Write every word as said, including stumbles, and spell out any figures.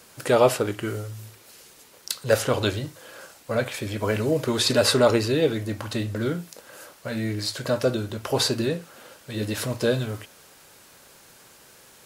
carafe avec euh, la fleur de vie, voilà, qui fait vibrer l'eau. On peut aussi la solariser avec des bouteilles bleues. Voilà, il existe tout un tas de, de procédés. Il y a des fontaines.